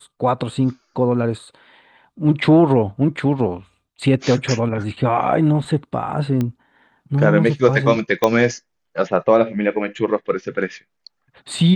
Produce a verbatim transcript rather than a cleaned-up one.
cuatro o cinco dólares. Un churro, un churro, siete, ocho dólares. Dije, ay, no se pasen, no, Claro, en no se México te, pasen. come- te comes, o sea, toda la familia come churros por ese precio. Sí,